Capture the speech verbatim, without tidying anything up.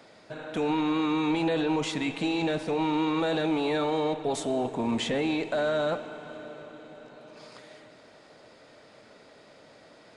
من المشركين ثم لم ينقصوكم شيئا